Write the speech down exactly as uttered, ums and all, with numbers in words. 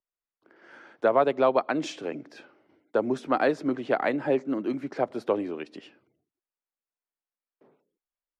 Da war der Glaube anstrengend. Da musste man alles Mögliche einhalten und irgendwie klappt es doch nicht so richtig.